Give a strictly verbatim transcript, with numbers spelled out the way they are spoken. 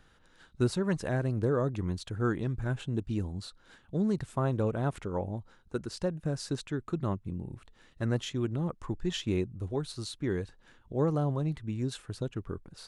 the servants adding their arguments to her impassioned appeals, only to find out after all that the steadfast sister could not be moved, and that she would not propitiate the horse's spirit or allow money to be used for such a purpose.